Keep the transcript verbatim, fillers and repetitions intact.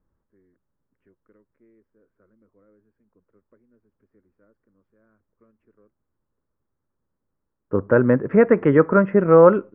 Este, yo creo que sale mejor a veces encontrar páginas especializadas que no sea Crunchyroll. Totalmente. Fíjate que yo Crunchyroll